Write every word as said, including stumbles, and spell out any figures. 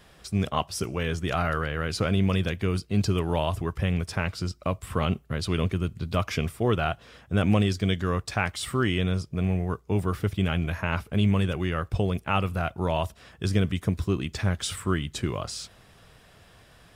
It's in the opposite way as the I R A, right? So any money that goes into the Roth, we're paying the taxes up front, right? So we don't get the deduction for that. And that money is going to grow tax-free. And as, then when we're over fifty-nine and a half, any money that we are pulling out of that Roth is going to be completely tax-free to us.